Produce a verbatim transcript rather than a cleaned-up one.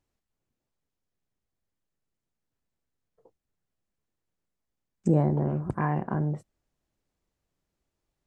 Yeah, no, I understand.